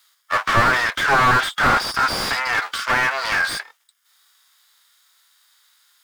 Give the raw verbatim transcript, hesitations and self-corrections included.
A parade tours past the scene playing music.